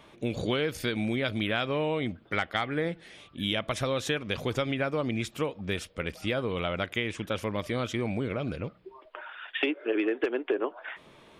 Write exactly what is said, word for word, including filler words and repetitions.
Un juez muy admirado, implacable, y ha pasado a ser de juez admirado a ministro despreciado. La verdad que su transformación ha sido muy grande, ¿no? Sí, evidentemente, ¿no?